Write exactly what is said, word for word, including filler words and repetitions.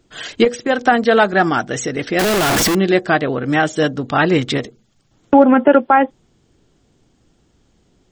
Experta Angela Grămadă se referă la acțiunile care urmează după alegeri. Următorul pas